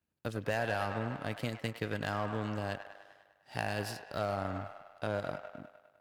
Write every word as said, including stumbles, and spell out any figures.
of a bad album. I can't think of an album that has um, a